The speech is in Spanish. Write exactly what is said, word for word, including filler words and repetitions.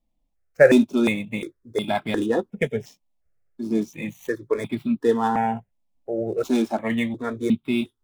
O sea, dentro de, de, de la realidad, porque pues, pues, es- es- se supone que es un tema o, o se desarrolla en un ambiente